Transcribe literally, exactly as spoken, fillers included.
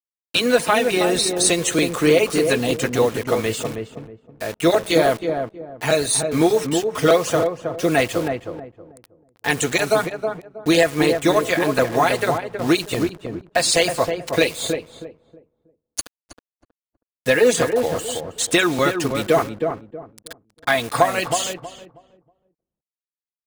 In the five years since we created the NATO-Georgia Commission, uh, Georgia has moved closer to NATO. And together, we have made Georgia and the wider region a safer place. There is, of course, still work to be done. I encourage